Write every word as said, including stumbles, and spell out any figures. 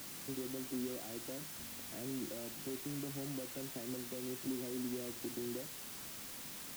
able to your iPad, and uh, pressing the home button simultaneously while you are putting the